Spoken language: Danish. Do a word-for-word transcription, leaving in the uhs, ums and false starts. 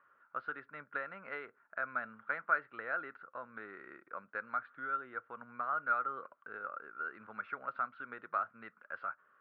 Og så er det sådan en blanding af, at man rent faktisk lærer lidt om, øh, om Danmarks dyreri og får nogle meget nørdede øh, informationer samtidig med, det er bare sådan lidt, altså,